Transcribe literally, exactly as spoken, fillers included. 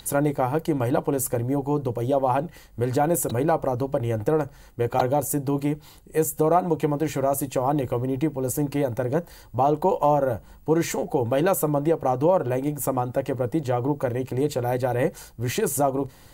मिश्रा ने कहा कि महिला पुलिसकर्मियों को दोपहिया वाहन मिल जाने से महिला अपराधों पर नियंत्रण में कारगर सिद्ध होगी। इस दौरान मुख्यमंत्री शिवराज सिंह चौहान ने कम्युनिटी पुलिसिंग के अंतर्गत बालकों और पुरुषों को महिला संबंधी अपराधों और लैंगिक समानता के प्रति जागरूक करने के लिए चलाए जा रहे विशेष जागरूक